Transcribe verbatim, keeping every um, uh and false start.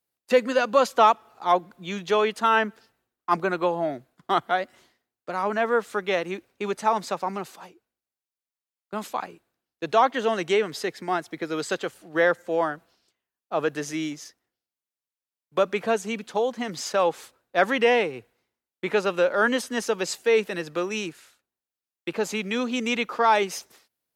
Take me to that bus stop. I'll you enjoy your time. I'm going to go home. All right? But I'll never forget. He, he would tell himself, I'm going to fight. I'm going to fight. The doctors only gave him six months because it was such a rare form of a disease. But because he told himself every day, because of the earnestness of his faith and his belief, because he knew he needed Christ,